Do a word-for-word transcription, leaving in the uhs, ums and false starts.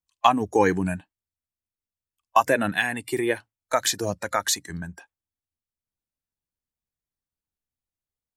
Anu Koivunen. Atenan äänikirja kaksituhattakaksikymmentä.